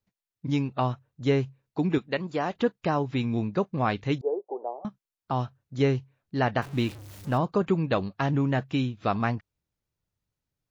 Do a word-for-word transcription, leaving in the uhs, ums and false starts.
Nhưng O, D, cũng được đánh giá rất cao vì nguồn gốc ngoài thế giới của nó. O, D, là đặc biệt, nó có rung động Anunnaki và mang